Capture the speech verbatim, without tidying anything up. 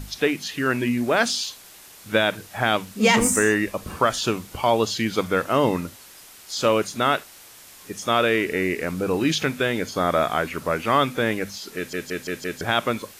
states here in the U S that have yes. some very oppressive policies of their own. So it's not it's not a, a, a Middle Eastern thing. It's not a Azerbaijan thing. It's it's it's it's, it's it happens